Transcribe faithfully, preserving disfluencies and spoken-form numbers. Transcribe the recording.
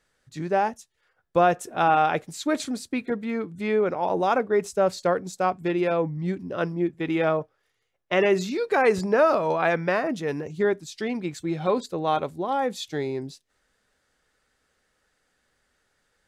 do that. But uh, I can switch from speaker view, view and all, a lot of great stuff, start and stop video, mute and unmute video. And as you guys know, I imagine here at the Stream Geeks, we host a lot of live streams.